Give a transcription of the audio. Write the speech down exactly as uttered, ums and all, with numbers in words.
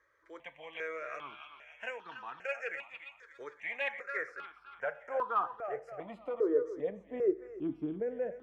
పోతే పోలే అరే ఒక మర్డర్ జరిగింది, ఓ three not two case, that ఒక ex minister, ex MP, ex MLA